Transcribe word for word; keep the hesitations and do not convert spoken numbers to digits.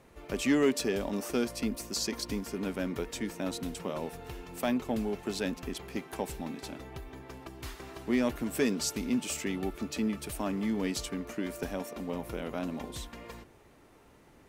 At Eurotier on the thirteenth to the sixteenth of November two thousand twelve, Fancon will present its pig cough monitor. We are convinced the industry will continue to find new ways to improve the health and welfare of animals.